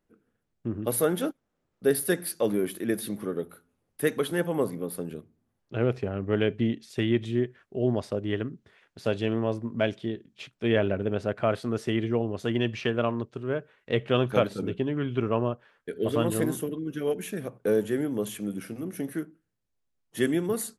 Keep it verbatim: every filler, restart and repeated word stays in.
Hı hı. Hasan Can destek alıyor işte iletişim kurarak. Tek başına yapamaz gibi Hasan Can. Evet, yani böyle bir seyirci olmasa diyelim. Mesela Cem Yılmaz belki çıktığı yerlerde mesela karşısında seyirci olmasa yine bir şeyler anlatır ve ekranın Tabii tabii. karşısındakini güldürür ama E, o Hasan zaman senin Can'ın sorunun cevabı şey, ha- e, Cem Yılmaz şimdi düşündüm. Çünkü Cem Yılmaz